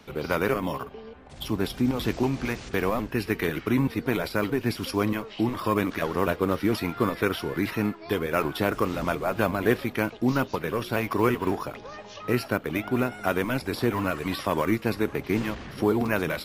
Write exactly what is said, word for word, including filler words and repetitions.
el verdadero amor. Su destino se cumple, pero antes de que el príncipe la salve de su sueño, un joven que Aurora conoció sin conocer su origen, deberá luchar con la malvada Maléfica, una poderosa y cruel bruja. Esta película, además de ser una de mis favoritas de pequeño, fue una de las